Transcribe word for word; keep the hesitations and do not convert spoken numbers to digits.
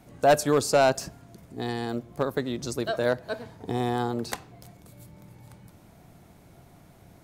That's your set, and perfect. You just leave oh, it there. Okay. And